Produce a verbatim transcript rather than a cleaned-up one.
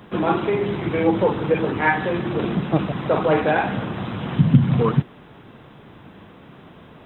Munchkins, you've been able to post different accents and stuff like that. Of course.